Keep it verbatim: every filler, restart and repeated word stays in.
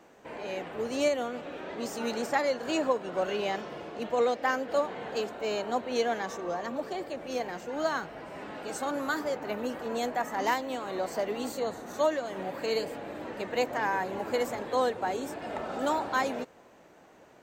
Eh, pudieron visibilizar el riesgo que corrían y por lo tanto este, no pidieron ayuda. Las mujeres que piden ayuda, que son más de tres mil quinientas al año en los servicios solo en mujeres que presta y mujeres en todo el país, no hay